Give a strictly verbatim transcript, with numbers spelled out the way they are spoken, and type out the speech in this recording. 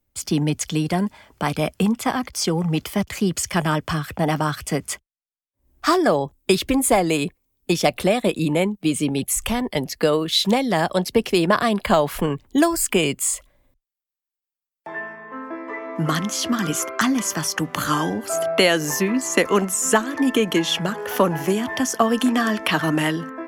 Teammitgliedern bei der Interaktion mit Vertriebskanalpartnern erwartet. Hallo, ich bin Sally. Ich erkläre Ihnen, wie Sie mit Scan and Go schneller und bequemer einkaufen. Los geht's! Manchmal ist alles, was du brauchst, der süße und sahnige Geschmack von Werthers Originalkaramell.